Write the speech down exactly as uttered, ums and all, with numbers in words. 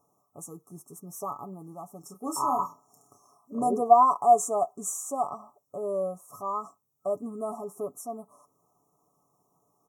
altså ikke giftes med zaren, men i hvert fald til Rusland. Oh. Men oh. det var altså især øh, fra atten halvfemserne,